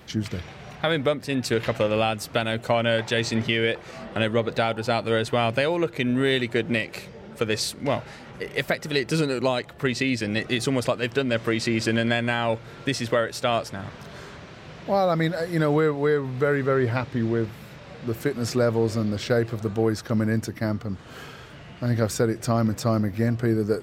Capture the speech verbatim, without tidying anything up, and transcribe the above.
Tuesday. Having bumped into a couple of the lads, Ben O'Connor, Jason Hewitt, I know Robert Dowd was out there as well. They all look in really good nick for this. Well, effectively, it doesn't look like pre-season. It's almost like they've done their pre-season and then now this is where it starts now. Well, I mean, you know, we're we're very, very happy with the fitness levels and the shape of the boys coming into camp. And I think I've said it time and time again, Peter, that